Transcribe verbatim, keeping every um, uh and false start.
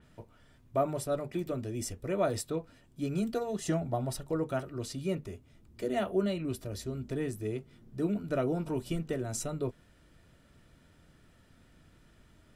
Vamos a dar un clic donde dice prueba esto y en introducción vamos a colocar lo siguiente. Crea una ilustración tres D de un dragón rugiente lanzando